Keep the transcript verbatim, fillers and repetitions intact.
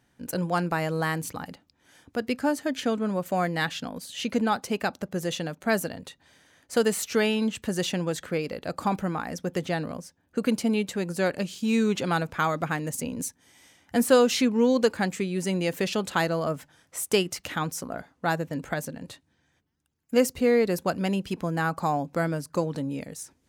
and won by a landslide. But because her children were foreign nationals, she could not take up the position of president. So this strange position was created, a compromise with the generals, who continued to exert a huge amount of power behind the scenes. And so she ruled the country using the official title of state counselor rather than president. This period is what many people now call Burma's golden years.